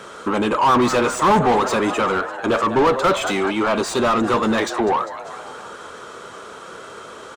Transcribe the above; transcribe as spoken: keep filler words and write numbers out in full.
Prevented armies had to throw bullets at each other, and if a bullet touched you, you had to sit out until the next war.